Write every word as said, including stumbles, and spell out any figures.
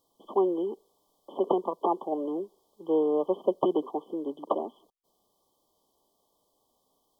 soigner. C'est important pour nous de respecter les consignes de vitesse.